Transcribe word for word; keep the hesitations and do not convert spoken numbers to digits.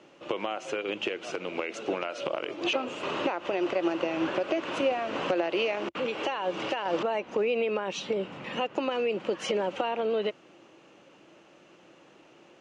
Pe masă încerc să nu mă expun la soare. Da, punem cremă de protecție, pălărie. E cald, cald, vai cu inima și acum vin puțin afară, nu de...